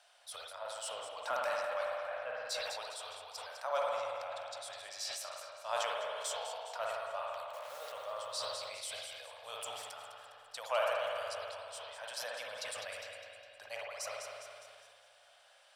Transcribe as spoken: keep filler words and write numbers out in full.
所以他说我他带着外公来之前，或者说我这个他外公已经打九十几岁，所以是西藏人，然后他就跟我说他没有办法判断。那时候我刚刚说是你可以顺利的，我有祝福他。结果后来在闭门的时候跟我说，他就是在闭门结束那一天的那个晚上，